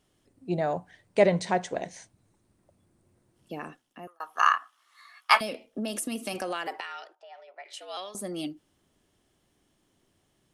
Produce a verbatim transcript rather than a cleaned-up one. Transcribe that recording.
you know, get in touch with. Yeah, I love that. And it makes me think a lot about daily rituals and the